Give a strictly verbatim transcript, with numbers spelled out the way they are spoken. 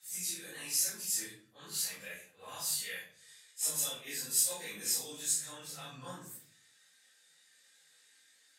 fifty-two and A seventy-two on the same day last year. Samsung isn't stopping. This all just comes a month